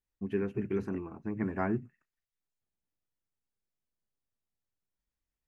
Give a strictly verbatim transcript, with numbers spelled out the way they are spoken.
muchas de las películas animadas en general.